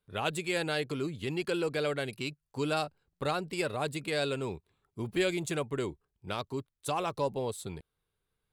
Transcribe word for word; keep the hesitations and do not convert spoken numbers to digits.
రాజకీయ నాయకులు ఎన్నికల్లో గెలవడానికి కుల, ప్రాంతీయ రాజకీయాలను ఉపయోగించినప్పుడు నాకు చాలా కోపం వస్తుంది.